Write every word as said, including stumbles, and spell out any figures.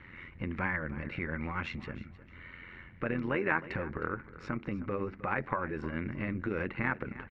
environment here in Washington. But in late October, something both bipartisan and good happened.